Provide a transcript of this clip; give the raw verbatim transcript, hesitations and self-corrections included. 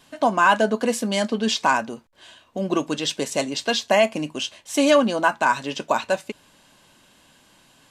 Tomada do crescimento do Estado. Um grupo de especialistas técnicos se reuniu na tarde de quarta-feira